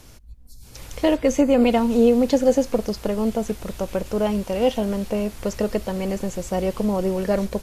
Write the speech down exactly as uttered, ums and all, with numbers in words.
Claro que sí, Dios, mira, y muchas gracias por tus preguntas y por tu apertura de interés. Realmente, pues creo que también es necesario como divulgar un poco